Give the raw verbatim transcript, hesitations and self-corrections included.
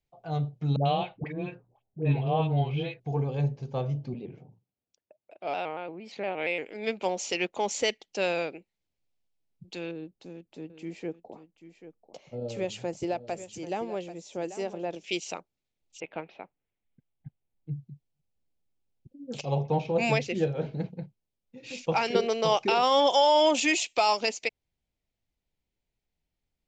Un plat que tu aimeras manger pour le reste de ta vie tous les jours. Ah oui, j'aurais- mais bon, c'est le concept euh, de, de, de- du jeu, quoi. Tu Euh, as choisi la pastilla, moi je vais choisir l'arfisa. C'est comme ça. alors ton choix c'est Moi j'ai fait. pire. Parce Ah non, que, non, parce non, que, ah, on, on juge pas, on respecte.